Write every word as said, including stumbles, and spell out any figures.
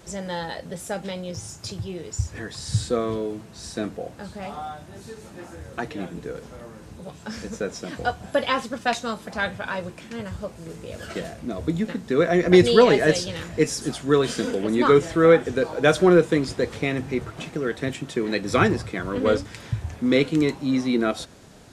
and the, the sub-menus to use? They're so simple. Okay. I can even do it. It's that simple. Uh, but as a professional photographer, I would kind of hope you would be able to. Yeah, no, but you no. could do it. I, I mean, it's really, it's, a, you know, it's it's really simple. When you go through it, the, that's one of the things that Canon paid particular attention to when they designed this camera, mm-hmm. was making it easy enough